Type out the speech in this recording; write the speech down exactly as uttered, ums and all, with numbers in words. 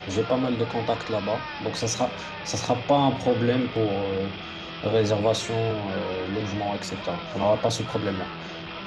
J'ai pas mal de contacts là-bas, donc ça sera, ça sera pas un problème pour euh, réservation, euh, logement, et cetera. On n'aura pas ce problème-là.